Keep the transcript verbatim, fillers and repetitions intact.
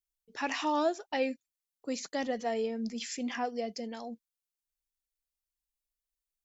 Parhaodd â'i gweithgareddau i amddiffyn hawliau dynol.